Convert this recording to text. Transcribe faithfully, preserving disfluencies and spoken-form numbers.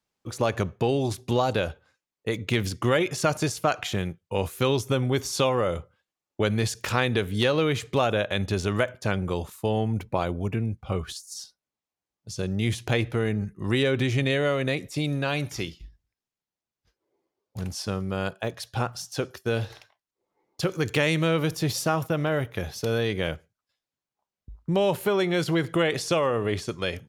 looks like a bull's bladder. It gives great satisfaction or fills them with sorrow when this kind of yellowish bladder enters a rectangle formed by wooden posts. It's a newspaper in Rio de Janeiro in eighteen ninety, when some uh, expats took the took the game over to South America. So there you go. More filling us with great sorrow recently.